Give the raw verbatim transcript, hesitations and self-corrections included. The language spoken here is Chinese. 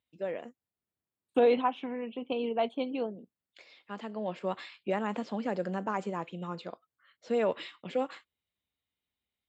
一个人。所以他是不是之前一直在迁就你？然后他跟我说，原来他从小就跟他爸一起打乒乓球，所以我我说